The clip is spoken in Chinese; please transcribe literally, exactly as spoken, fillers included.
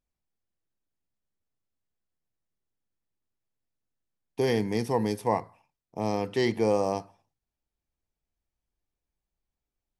对，没错儿没错儿。呃，这个。